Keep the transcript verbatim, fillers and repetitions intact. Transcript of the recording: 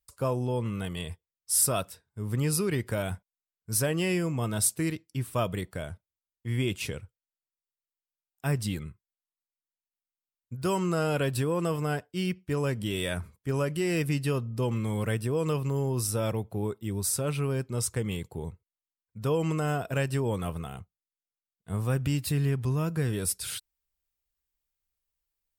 с колоннами. Сад, внизу река. За нею монастырь и фабрика. Вечер. один. Домна Родионовна и Пелагея. Пелагея ведет Домну Родионовну за руку и усаживает на скамейку. Домна Родионовна. В обители благовест,